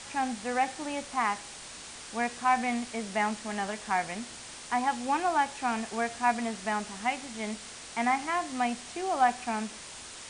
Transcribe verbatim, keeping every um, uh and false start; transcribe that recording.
electrons directly attack where carbon is bound to another carbon. I have one electron where carbon is bound to hydrogen, and I have my two electrons